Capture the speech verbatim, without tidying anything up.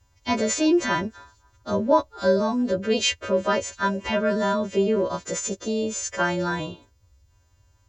At the same time, a walk along the bridge provides unparalleled view of the city's skyline.